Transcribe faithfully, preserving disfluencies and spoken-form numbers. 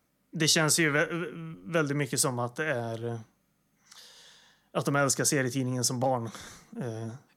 det känns ju vä- väldigt mycket som att det är att de älskar serietidningen som barn. Eh,